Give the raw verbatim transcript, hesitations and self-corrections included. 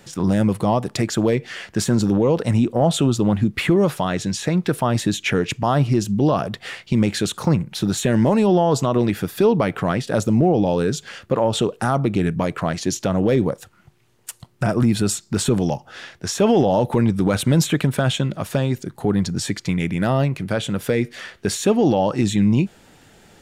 It's the Lamb of God that takes away the sins of the world, and he also is the one who purifies and sanctifies his church. By his blood, he makes us clean. So the ceremonial law is not only fulfilled by Christ, as the moral law is, but also abrogated by Christ. It's done away with. That leaves us the civil law. The civil law, according to the Westminster Confession of Faith, according to the sixteen eighty-nine Confession of Faith, the civil law is unique